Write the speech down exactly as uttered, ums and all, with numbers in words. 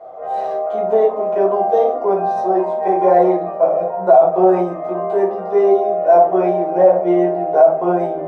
Que veio porque eu não tenho condições de pegar ele para dar banho, tudo, ele veio dar banho, leva ele, dar banho.